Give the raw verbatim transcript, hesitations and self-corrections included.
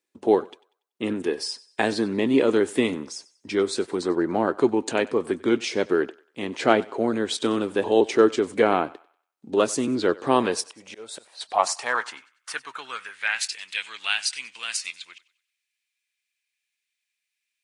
Port. In this, as in many other things, Joseph was a remarkable type of the Good Shepherd, and chief cornerstone of the whole Church of God. Blessings are promised to Joseph's posterity, typical of the vast and everlasting blessings which